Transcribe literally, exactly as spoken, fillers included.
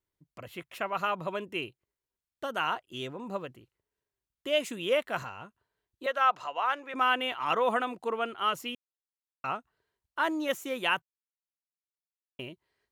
प्रशिक्षवः भवन्ति तदा एवं भवति। तेषु एकः यदा भवान् विमाने आरोहणं कुर्वन् आसीत् तदा अन्यस्य यात्रिकस्य